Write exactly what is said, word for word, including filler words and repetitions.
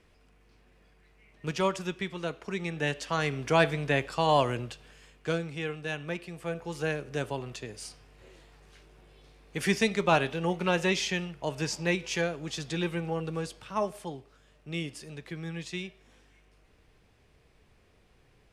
Majority of the people that are putting in their time, driving their car and going here and there and making phone calls, they're, they're volunteers. If you think about it, an organization of this nature, which is delivering one of the most powerful needs in the community,